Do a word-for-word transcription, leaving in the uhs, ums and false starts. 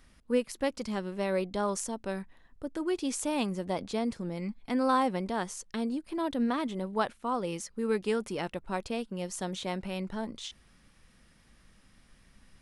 We expected to have a very dull supper, but the witty sayings of that gentleman enlivened us, and you cannot imagine of what follies we were guilty after partaking of some champagne punch.